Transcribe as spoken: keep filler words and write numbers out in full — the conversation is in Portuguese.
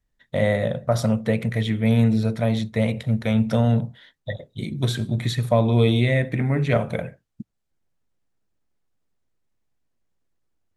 é, passando técnicas de vendas atrás de técnica. Então, é, e você- o que você falou aí é primordial, cara.